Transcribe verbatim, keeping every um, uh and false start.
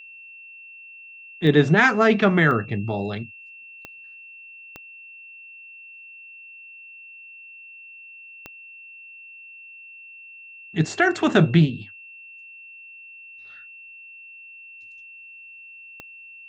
It is not like American bowling. It starts with a B.